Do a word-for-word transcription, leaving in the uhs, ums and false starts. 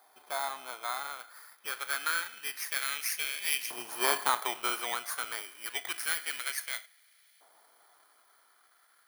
On horaire, il y a vraiment des différences individuelles quant aux besoins de sommeil. Il y a beaucoup de gens qui aimeraient se faire